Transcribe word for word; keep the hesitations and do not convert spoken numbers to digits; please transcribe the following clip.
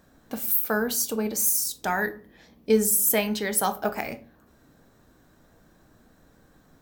The first way to start is saying to yourself, okay,